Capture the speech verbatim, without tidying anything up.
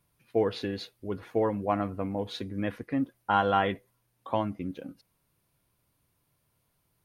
forces would form one of the most significant Allied contingents.